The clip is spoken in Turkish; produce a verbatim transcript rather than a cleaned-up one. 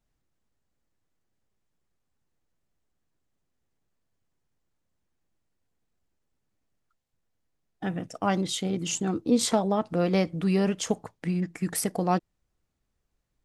Evet, aynı şeyi düşünüyorum. İnşallah böyle duyarı çok büyük, yüksek olan